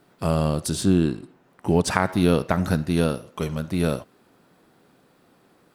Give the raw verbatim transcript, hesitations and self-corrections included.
呃，只是国差第二，当肯第二，鬼门第二。